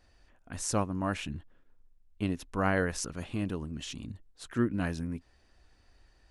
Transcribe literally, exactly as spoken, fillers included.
I saw the Martian, in its Briarus of a handling machine, scrutinizing the